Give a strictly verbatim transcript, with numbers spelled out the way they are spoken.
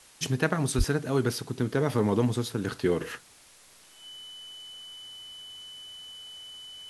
مش متابع مسلسلات قوي، بس كنت متابع في رمضان مسلسل الاختيار.